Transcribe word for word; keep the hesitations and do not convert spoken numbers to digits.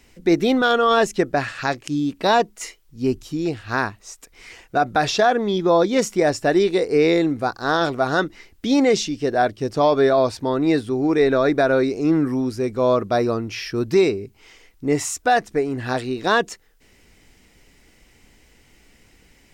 بدین معنا است که به حقیقت یکی هست و بشر میبایستی از طریق علم و عقل و هم بینشی که در کتاب آسمانی ظهور الهی برای این روزگار بیان شده نسبت به این حقیقت